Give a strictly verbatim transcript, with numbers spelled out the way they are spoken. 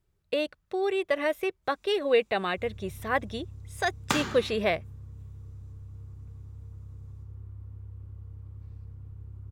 एक पूरी तरह से पके हुए टमाटर की सादगी सच्ची खुशी है।